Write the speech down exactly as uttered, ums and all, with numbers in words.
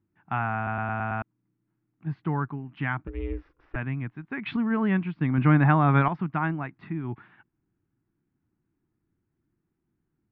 uh, historical Japanese setting. It's it's actually really interesting. I'm enjoying the hell out of it. Also, Dying Light two.